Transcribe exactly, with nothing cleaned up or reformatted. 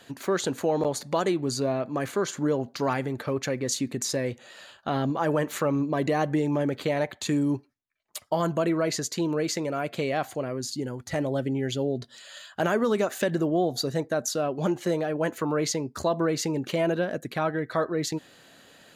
First and foremost, Buddy was uh, my first real driving coach, I guess you could say. Um, I went from my dad being my mechanic to on Buddy Rice's team racing in I K F when I was, you know, ten, eleven years old. And I really got fed to the wolves. I think that's uh, one thing. I went from racing club racing in Canada at the Calgary Kart Racing